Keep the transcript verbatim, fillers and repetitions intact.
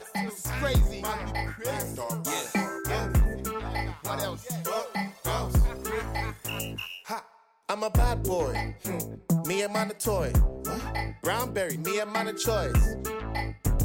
This is crazy. Crazy. Yeah. What else? Ha. I'm a bad boy. Hmm. Me and my toy. What? Brownberry, me and my choice.